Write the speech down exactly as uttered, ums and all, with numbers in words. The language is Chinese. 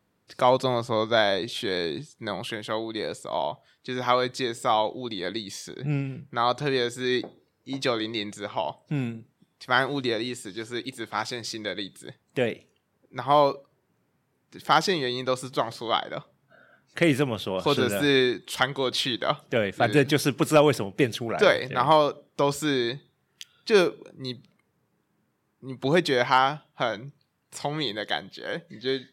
高中的时候在学那种选修物理的时候，就是他会介绍物理的历史，嗯，然后特别是一九零零之后，嗯，反正物理的历史就是一直发现新的粒子，对，然后发现原因都是撞出来的，可以这么说，或者是穿过去的，对，反正就是不知道为什么变出来，对，对，然后都是就你你不会觉得他很聪明的感觉，你就